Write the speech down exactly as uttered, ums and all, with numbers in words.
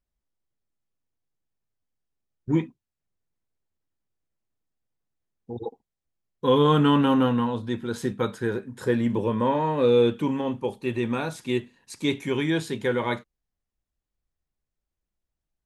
Oui. Oh, oh, non, non, non, non, on se déplaçait pas très, très librement. Euh, tout le monde portait des masques. Et ce qui est curieux, c'est qu'à l'heure actuelle,